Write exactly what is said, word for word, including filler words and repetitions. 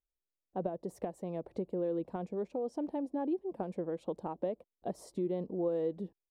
about discussing a particularly controversial, sometimes not even controversial topic, a student would